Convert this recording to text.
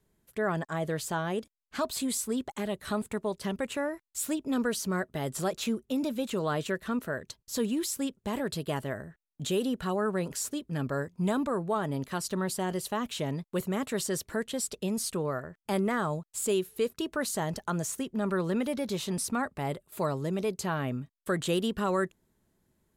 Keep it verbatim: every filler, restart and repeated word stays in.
on either side helps you sleep at a comfortable temperature. Sleep Number Smart Beds let you individualize your comfort so you sleep better together. J D Power ranks Sleep Number number one in customer satisfaction with mattresses purchased in-store. And now, save fifty percent on the Sleep Number Limited Edition Smart Bed for a limited time. For J D Power